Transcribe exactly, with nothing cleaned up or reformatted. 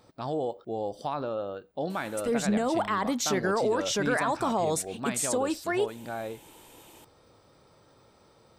然后我我花了我买了大概两千 no added sugar or sugar alcohols. It's soy free. 应该